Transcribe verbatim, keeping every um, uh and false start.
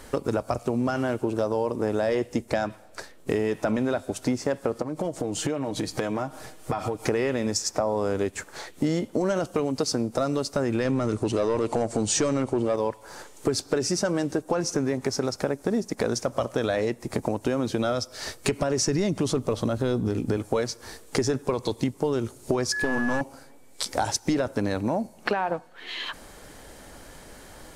de la parte humana del juzgador, de la ética, eh, también de la justicia, pero también cómo funciona un sistema bajo creer en ese Estado de Derecho. Y una de las preguntas, entrando a este dilema del juzgador, de cómo funciona el juzgador, pues precisamente cuáles tendrían que ser las características de esta parte de la ética, como tú ya mencionabas, que parecería incluso el personaje del, del juez, que es el prototipo del juez que uno aspira a tener, ¿no? Claro.